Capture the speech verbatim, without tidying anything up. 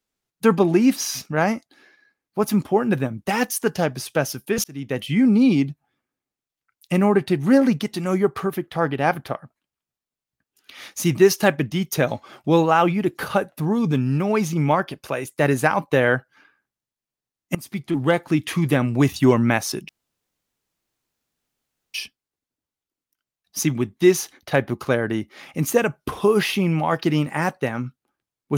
their beliefs, right? What's important to them. That's the type of specificity that you need in order to really get to know your perfect target avatar. See, this type of detail will allow you to cut through the noisy marketplace that is out there and speak directly to them with your message. See, with this type of clarity, instead of pushing marketing at them,